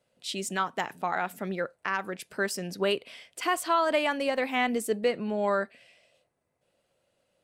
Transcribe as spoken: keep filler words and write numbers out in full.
she's not that far off from your average person's weight. Tess Holliday, on the other hand, is a bit more